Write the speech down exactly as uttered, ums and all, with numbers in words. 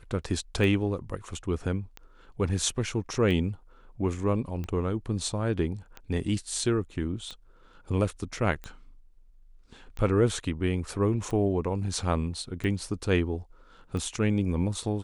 at his table at breakfast with him, when his special train was run onto an open siding near East Syracuse and left the track, Paderewski being thrown forward on his hands against the table and straining the muscles